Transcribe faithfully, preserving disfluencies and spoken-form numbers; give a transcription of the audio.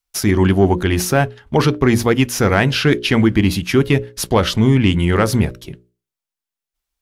Акселерация рулевого колеса может производиться раньше, чем вы пересечете сплошную линию разметки.